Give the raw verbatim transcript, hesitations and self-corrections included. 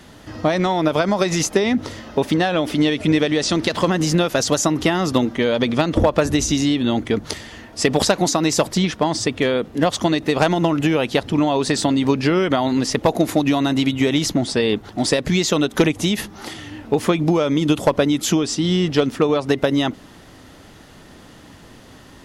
Ouais, non, on a vraiment résisté. Au final, on finit avec une évaluation de quatre-vingt-dix-neuf à soixante-quinze, donc euh, avec vingt-trois passes décisives. Donc, euh, c'est pour ça qu'on s'en est sorti, je pense. C'est que lorsqu'on était vraiment dans le dur et qu'Hier Toulon a haussé son niveau de jeu, eh ben, on ne s'est pas confondu en individualisme. On s'est, on s'est appuyé sur notre collectif. Ofoegbu a mis deux trois paniers dessous aussi. John Flowers des paniers.